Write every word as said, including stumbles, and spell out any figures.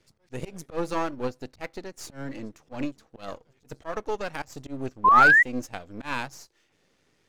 The Higgs boson was detected at CERN in twenty twelve. It's a particle that has to do with why things have mass.